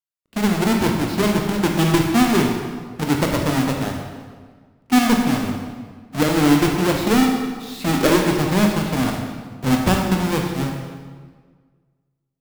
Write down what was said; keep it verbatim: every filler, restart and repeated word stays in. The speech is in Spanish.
Quiero un grupo especial de gente que investigue lo que está pasando en Qatar. ¿Qué investigue? Y hablo de investigación si a veces se puede sancionar. El pacto de negocio